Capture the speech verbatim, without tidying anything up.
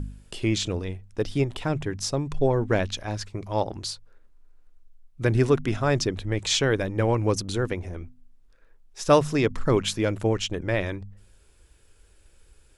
occasionally that he encountered some poor wretch asking alms. Then he looked behind him to make sure that no one was observing him, stealthily approached the unfortunate man,